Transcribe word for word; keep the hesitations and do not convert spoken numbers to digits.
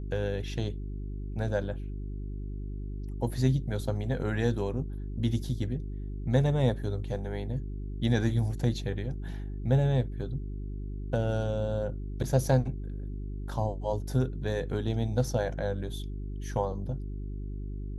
e, şey ne derler? Ofise gitmiyorsam yine öğleye doğru bir iki gibi menemen yapıyordum kendime yine. Yine de yumurta içeriyor. Menemen yapıyordum. Ee, mesela sen kahvaltı ve öğle yemeğini nasıl ay- ayarlıyorsun şu anda?